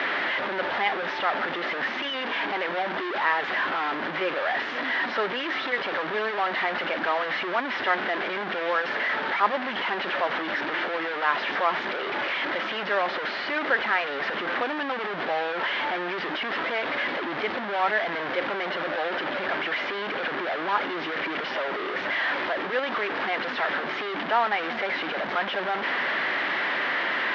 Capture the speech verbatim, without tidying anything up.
then the plant will start producing seed and it won't be as um, vigorous. So these here take a really long time to get going, so you want to start them indoors probably ten to twelve weeks before your last frost date. The seeds are also super tiny, so if you put them in a little bowl and use a toothpick that you dip in water and then dip them into the bowl to pick up your seed, it'll be a lot easier for you to sow these. But really great plant to start from seed. one dollar ninety-six, you get a bunch of them.